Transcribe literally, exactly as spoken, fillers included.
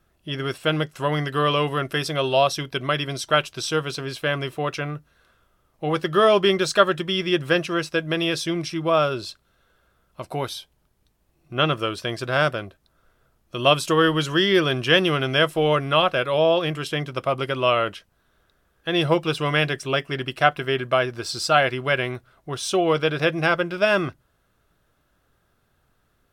either with Fenwick throwing the girl over and facing a lawsuit that might even scratch the surface of his family fortune, or with the girl being discovered to be the adventuress that many assumed she was. Of course, none of those things had happened. The love story was real and genuine, and therefore not at all interesting to the public at large. Any hopeless romantics likely to be captivated by the society wedding were sore that it hadn't happened to them.